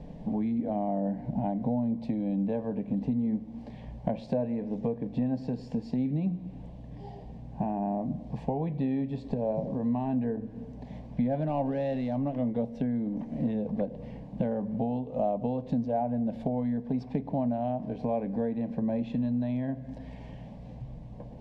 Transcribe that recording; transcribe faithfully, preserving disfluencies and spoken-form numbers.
We are uh, going to endeavor to continue our study of the book of Genesis this evening. Uh, before we do, just a reminder, if you haven't already, I'm not going to go through it, but there are bull, uh, bulletins out in the foyer. Please pick one up. There's a lot of great information in there.